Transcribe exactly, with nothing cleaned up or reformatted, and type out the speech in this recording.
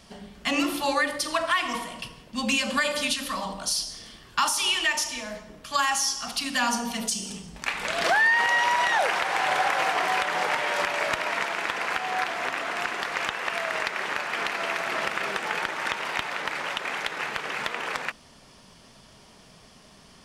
and move forward to what I will think will be a bright future for all of us. I'll see you next year, class of two thousand fifteen.